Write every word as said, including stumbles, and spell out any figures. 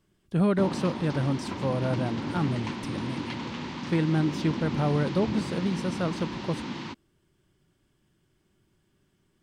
Du hörde också ledarhundsföraren Anneli Telning. Filmen Superpower Dogs visas alltså på kos-